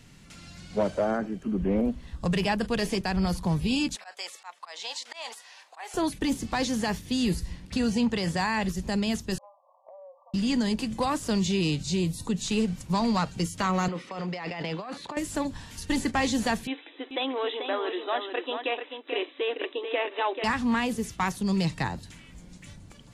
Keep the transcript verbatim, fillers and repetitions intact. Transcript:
Boa tarde, tudo bem? Obrigada por aceitar o nosso convite, bater esse papo com a gente. Denis, quais são os principais desafios que os empresários e também as pessoas que lidam e que gostam de, de discutir, vão estar lá no Fórum B H Negócios, quais são os principais desafios que se tem hoje em Belo Horizonte para quem quer crescer, para quem quer galgar mais espaço no mercado?